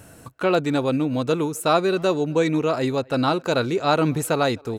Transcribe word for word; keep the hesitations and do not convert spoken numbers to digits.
ಮಕ್ಕಳ ದಿನವನ್ನು ಮೊದಲು ಸಾವಿರದ ಒಂಬೈನೂರ ಐವತ್ತ ನಾಲ್ಕರಲ್ಲಿ ಆರಂಭಿಸಲಾಯಿತು.